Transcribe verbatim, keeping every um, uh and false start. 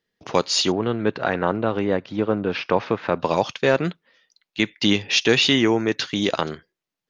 Portionen miteinander reagierende Stoffe verbraucht werden, gibt die Stöchiometrie an.